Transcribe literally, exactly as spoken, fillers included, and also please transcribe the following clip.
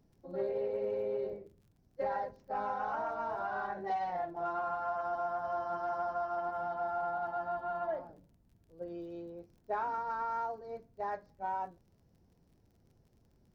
Листячка нема, листя, листячка